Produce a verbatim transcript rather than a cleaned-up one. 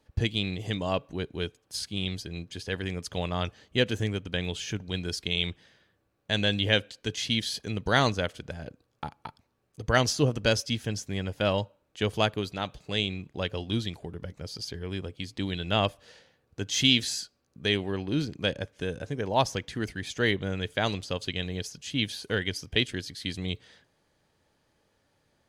picking him up with, with schemes and just everything that's going on, you have to think that the Bengals should win this game. And then you have the Chiefs and the Browns after that. I, I, the Browns still have the best defense in the N F L. Joe Flacco is not playing like a losing quarterback necessarily, like he's doing enough. The Chiefs, they were losing. At the, I think they lost like two or three straight, but then they found themselves again against the Chiefs, or against the Patriots, excuse me.